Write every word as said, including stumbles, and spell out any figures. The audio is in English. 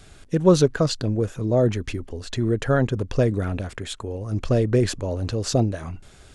It was a custom with the larger pupils to return to the playground after school and play baseball until sundown.